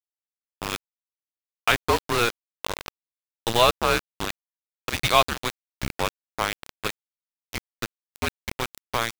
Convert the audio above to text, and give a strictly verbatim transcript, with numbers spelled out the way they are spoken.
I felt that a lot of times, like, I mean, the authors went too much trying to, like, too much trying